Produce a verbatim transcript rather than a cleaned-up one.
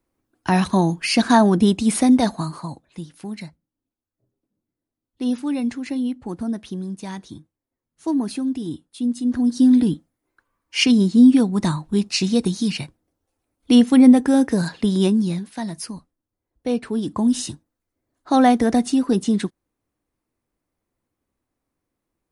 而后是汉武帝第三代皇后李夫人。李夫人出生于普通的平民家庭，父母兄弟均精通音律，是以音乐舞蹈为职业的艺人。李夫人的哥哥李延年犯了错，被处以宫刑，后来得到机会进入